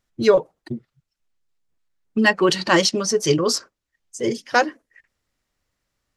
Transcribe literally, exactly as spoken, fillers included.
Jo. Na gut, da ich muss jetzt eh los. Sehe ich gerade.